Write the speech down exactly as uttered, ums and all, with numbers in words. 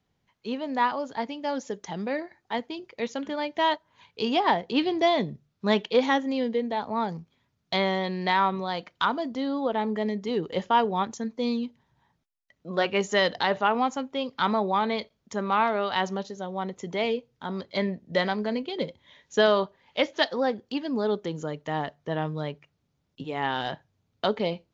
Even that was, I think that was September, I think, or something like that. Yeah, even then, like it hasn't even been that long. And now I'm like, I'm gonna do what I'm gonna do. If I want something, like I said, if I want something, I'm gonna want it tomorrow as much as I want it today. I'm and then I'm gonna get it. So it's the, like even little things like that that I'm like, yeah, okay.